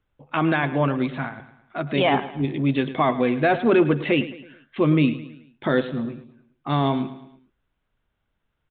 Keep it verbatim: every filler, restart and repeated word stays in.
I'm not going to resign. I think yeah. we, we just part ways. That's what it would take for me personally. Um,